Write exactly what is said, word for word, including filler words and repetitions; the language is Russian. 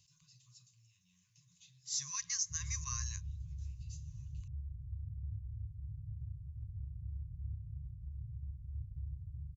Сегодня с нами Валя.